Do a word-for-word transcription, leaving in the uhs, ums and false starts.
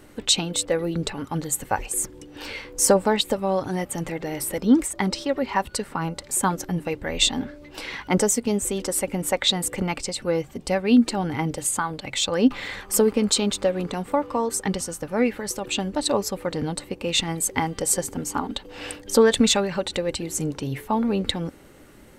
change the ringtone on this device. So first of all, let's enter the settings, and here we have to find sounds and vibration. And as you can see, the second section is connected with the ringtone and the sound actually. So we can change the ringtone for calls, and this is the very first option, but also for the notifications and the system sound. So let me show you how to do it using the phone ringtone